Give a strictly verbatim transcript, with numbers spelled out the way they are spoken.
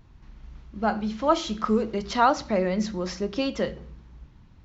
but before she could the child's parents was located